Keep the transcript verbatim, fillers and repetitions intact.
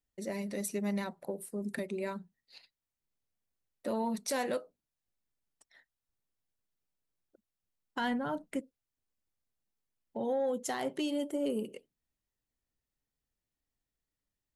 जाए, तो इसलिए मैंने आपको फोन कर लिया। तो चलो। खाना कित ओ, चाय पी रहे थे?